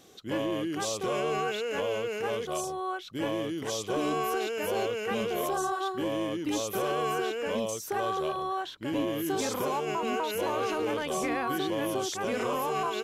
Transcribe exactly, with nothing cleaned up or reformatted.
Пирог посаженное, пирог